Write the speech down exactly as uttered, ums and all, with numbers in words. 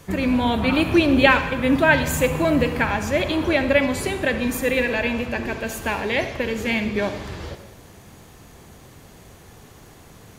immobili, quindi a eventuali seconde case in cui andremo sempre ad inserire la rendita catastale, per esempio